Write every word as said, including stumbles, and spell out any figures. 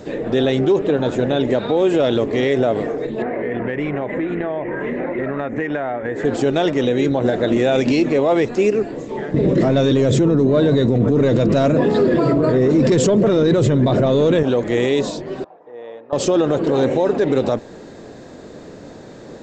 de la industria nacional que apoya lo que es la, el merino fino en una tela excepcional que le vimos la calidad aquí, que va a vestir a la delegación uruguaya que concurre a Qatar eh, y que son verdaderos embajadores de lo que es eh, no solo nuestro deporte, pero también